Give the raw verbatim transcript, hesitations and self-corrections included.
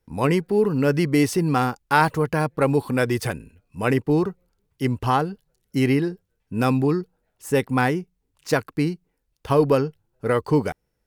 मणिपुर नदी बेसिनमा आठवटा प्रमुख नदी छन्, मणिपुर, इम्फाल, इरिल, नम्बुल, सेकमाई, चक्पी, थौबल र खुगा।